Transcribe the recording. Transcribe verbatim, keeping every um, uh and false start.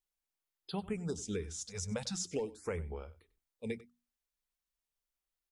Topping this list is Metasploit Framework, an